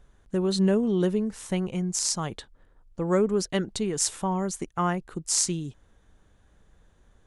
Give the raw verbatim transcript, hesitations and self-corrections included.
There was no living thing in sight. The road was empty as far as the eye could see.